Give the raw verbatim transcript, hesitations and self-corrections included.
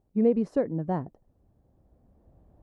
You may be certain of that.